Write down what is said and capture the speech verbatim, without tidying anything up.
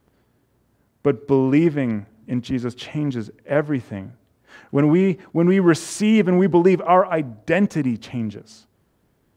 But believing in Jesus changes everything. When we, when we receive and we believe, our identity changes.